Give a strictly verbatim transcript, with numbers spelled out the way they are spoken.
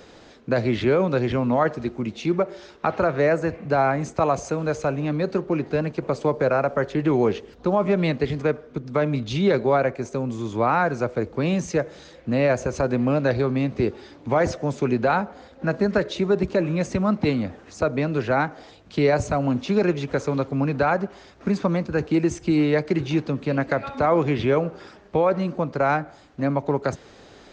da região, da região norte de Curitiba, através de, da instalação dessa linha metropolitana que passou a operar a partir de hoje. Então, obviamente, a gente vai, vai medir agora a questão dos usuários, a frequência, né, se essa demanda realmente vai se consolidar, na tentativa de que a linha se mantenha, sabendo já que essa é uma antiga reivindicação da comunidade, principalmente daqueles que acreditam que na capital e região podem encontrar, né, uma colocação